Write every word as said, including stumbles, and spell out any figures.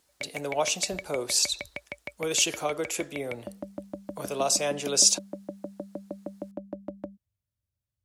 in the Washington Post, or the Chicago Tribune, or the Los Angeles Times.